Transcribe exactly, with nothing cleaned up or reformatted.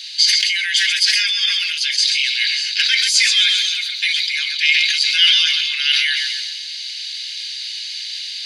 computers, but it's got a lot of Windows X P in there. I'd like to see a lot of cool different things with the update, because not a lot going on here.